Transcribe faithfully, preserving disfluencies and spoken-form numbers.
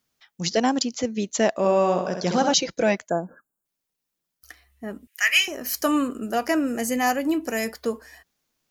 Můžete nám říct více o těchto vašich projektech? Tady v tom velkém mezinárodním projektu